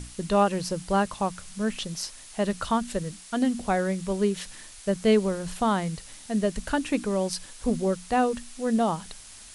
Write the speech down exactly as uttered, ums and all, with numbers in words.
The daughters of Black Hawk merchants had a confident, uninquiring belief that they were refined, and that the country girls who worked out were not.